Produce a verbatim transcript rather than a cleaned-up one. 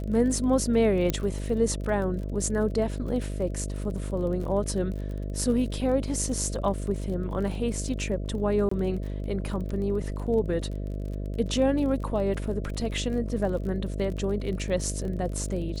Mensmore's marriage with Phyllis Brown was now definitely fixed for the following autumn, so he carried his sister off with him on a hasty trip to Wyoming in company with Corbett, a journey required for the protection and development of their joint interests in that state.